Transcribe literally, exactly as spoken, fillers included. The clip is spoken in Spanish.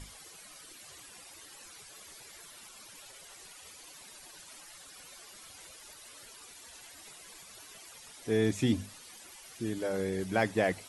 Eh, sí, sí, la de Blackjack.